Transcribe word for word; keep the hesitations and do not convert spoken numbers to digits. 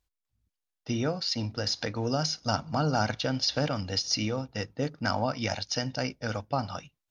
Tio simple spegulas la mallarĝan sferon de scio de deknaŭa-jarcentaj eŭropanoj.